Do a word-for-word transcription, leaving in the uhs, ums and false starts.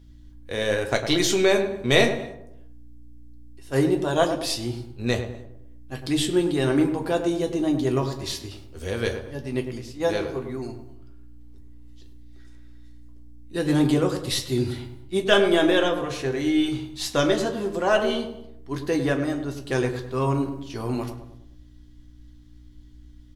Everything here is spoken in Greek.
Ε, θα κλείσουμε με... Θα είναι παράληψη. Ναι. Να κλείσουμε και να μην πω κάτι για την Αγγελόχτιστη. Βέβαια. Για την εκκλησία Βέβαια. του χωριού μου. Για την Αγγελόχτιστη. Ήταν μια μέρα βροσερή, στα μέσα του Φεβράρι, που ήρθε για μένα το θυκιαλεκτόν και όμορφο.